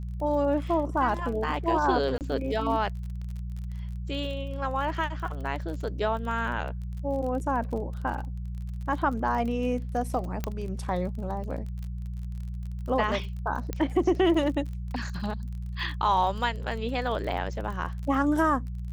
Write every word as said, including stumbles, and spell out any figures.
โอ๊ย ของสาถ้าทธุำได้กก็่ะ คือคุณสุดยอพี่ ด จริง เราว่าถ้าทำได้คือสุดยอดมาก โอ้ สาธุค่ะ ถ้าทำได้นี่จะส่งให้คุณบีมใช้เป็นคนแรกเลย โหลไดดเลยด้ ค่ะ อ๋อ มัน มันมีให้โหลดแล้วใช่เปล่าคะ? ยังค่ะ